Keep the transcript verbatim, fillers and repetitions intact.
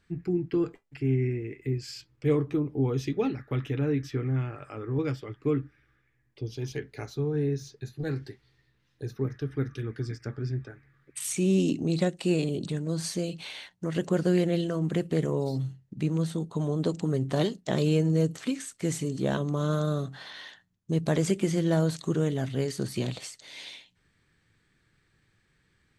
un punto que es peor que un, o es igual a cualquier adicción a, a drogas o alcohol. Entonces el caso es, es fuerte, es fuerte, fuerte lo que se está presentando. Sí, mira que yo no sé, no recuerdo bien el nombre, pero vimos un, como un documental ahí en Netflix que se llama, me parece que es el lado oscuro de las redes sociales.